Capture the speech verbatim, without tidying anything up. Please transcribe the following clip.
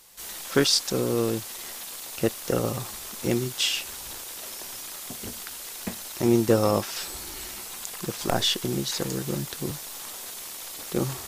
First, uh, get the image. I mean the the flash image that we're going to do.